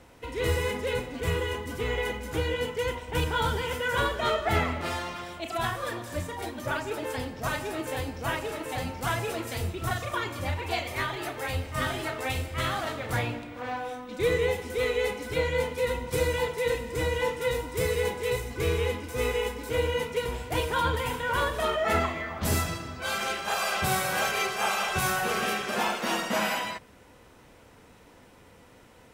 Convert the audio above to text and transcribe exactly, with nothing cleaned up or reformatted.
They call it the Rondo Red. It's got a little twist that drives you insane, drives you insane, drives you insane, drives you insane, because you find you never get it out of your brain, out of your brain, out of your brain. They call it the Rondo Red.